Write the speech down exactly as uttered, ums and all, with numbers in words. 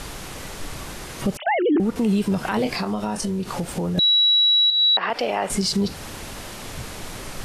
Vor zehn Minuten liefen noch alle Kameras und Mikrofone. Da hatte er sich nicht